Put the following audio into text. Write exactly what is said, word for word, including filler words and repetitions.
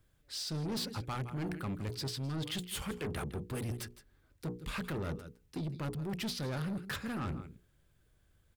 سٲنِس apartment complexes منٛز چھِ ژھۄٹہٕ ڈبہٕ بٔرِتھ تہٕ پھکہٕ لد تہٕ یہِ بدبو چھُ سیاحن کھران۔